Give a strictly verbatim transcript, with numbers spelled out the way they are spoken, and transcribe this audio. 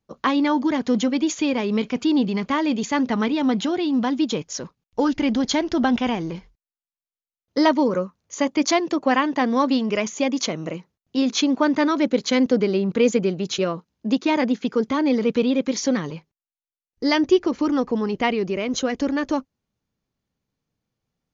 ha inaugurato giovedì sera i mercatini di Natale di Santa Maria Maggiore in Val Vigezzo. Oltre duecento bancarelle. Lavoro, settecentoquaranta nuovi ingressi a dicembre. Il cinquantanove per cento delle imprese del V C O dichiara difficoltà nel reperire personale. L'antico forno comunitario di Rencio è tornato a